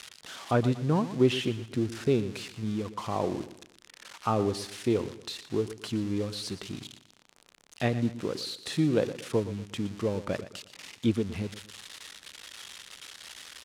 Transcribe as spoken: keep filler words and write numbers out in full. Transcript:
I did not wish him to think me a coward. I was filled with curiosity, and it was too late for me to draw back, even had